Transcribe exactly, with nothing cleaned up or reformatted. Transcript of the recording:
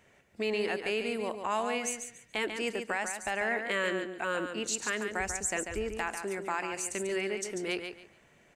meaning a baby will always empty the breast better, and um, each time the breast is emptied, that's when your body is stimulated to make